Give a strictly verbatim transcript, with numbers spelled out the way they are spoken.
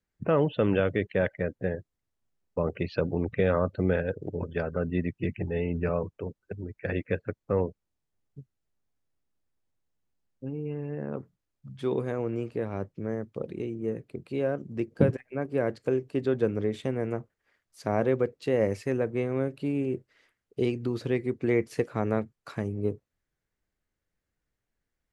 बताता हूँ समझा के क्या कहते हैं। बाकी सब उनके हाथ में है, वो ज्यादा जिद किए कि नहीं जाओ तो फिर मैं क्या ही कह सकता हूँ। नहीं है अब, जो है उन्हीं के हाथ में है, पर यही है क्योंकि यार दिक्कत है ना कि आजकल की जो जनरेशन है ना, सारे बच्चे ऐसे लगे हुए हैं कि एक दूसरे की प्लेट से खाना खाएंगे।